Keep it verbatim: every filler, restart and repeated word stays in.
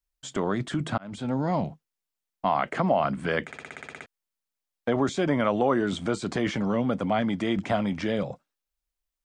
story two times in a row. Aw, come on, Vic. They were sitting in a lawyer's visitation room at the Miami-Dade County Jail.